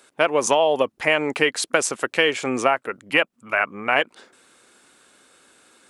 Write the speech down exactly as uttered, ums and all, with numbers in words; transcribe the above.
That was all the pancake specifications I could get that night.